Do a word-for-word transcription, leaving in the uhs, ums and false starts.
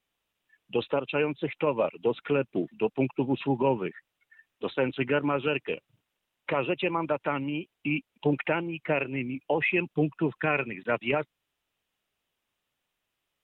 dostarczających towar do sklepów, do punktów usługowych, dostających garmażerkę, karzecie mandatami i punktami karnymi osiem punktów karnych za wjazd